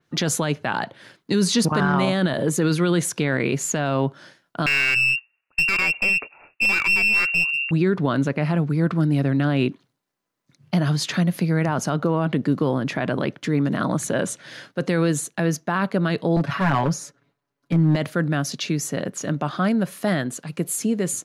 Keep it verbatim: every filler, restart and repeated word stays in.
just like that. It was just wow. bananas. It was really scary. So um, weird ones. Like I had a weird one the other night and I was trying to figure it out. So I'll go on to Google and try to like dream analysis. But there was, I was back in my old house in Medford, Massachusetts, and behind the fence, I could see this